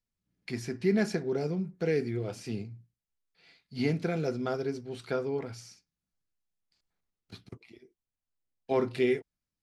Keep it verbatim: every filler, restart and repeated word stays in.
que se tiene asegurado un predio así y entran las madres buscadoras. Pues porque, porque